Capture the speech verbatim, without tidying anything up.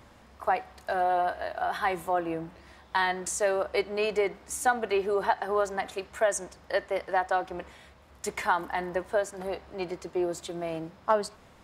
quite uh, a high volume. And so it needed somebody who, ha who wasn't actually present at the, that argument to come, and the person who needed to be was Jermaine. I was